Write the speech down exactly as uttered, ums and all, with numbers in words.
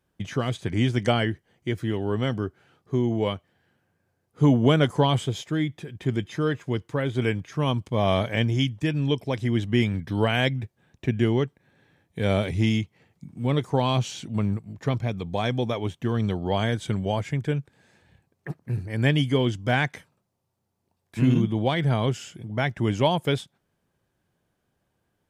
He trusted. He's the guy, if you'll remember, who uh, who went across the street to the church with President Trump, uh, and he didn't look like he was being dragged to do it. Uh, he went across when Trump had the Bible. That was during the riots in Washington. And then he goes back to mm-hmm. the White House, back to his office,